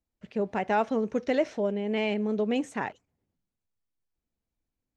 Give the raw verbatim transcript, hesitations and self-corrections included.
Porque o pai estava falando por telefone, né? Mandou mensagem.